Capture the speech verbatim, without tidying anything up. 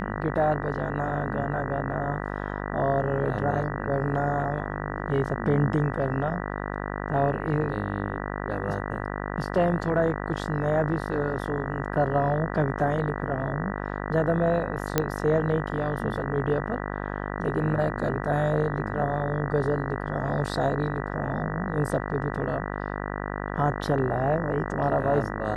Guitar बजाना, गाना गाना और ड्राइंग करना, ये सब पेंटिंग करना। और क्या बात है। इस टाइम थोड़ा एक कुछ नया भी कर रहा हूँ, कविताएं लिख रहा हूँ। ज़्यादा मैं शेयर नहीं किया हूँ सोशल मीडिया पर, लेकिन मैं कविताएं लिख रहा हूँ, गज़ल लिख रहा हूँ, शायरी लिख रहा हूँ। इन सब पे भी थोड़ा हाथ चल रहा है भाई। तुम्हारा भाई